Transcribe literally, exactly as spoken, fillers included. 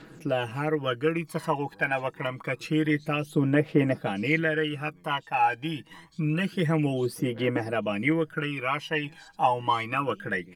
له هر وګړي څخه غوښتنه وکړم که چیرې تاسو نښې نښانې لرئ حتی که عادي نښې هم واوسیږي مهرباني وکړئ راشئ او معاینه وکړئ.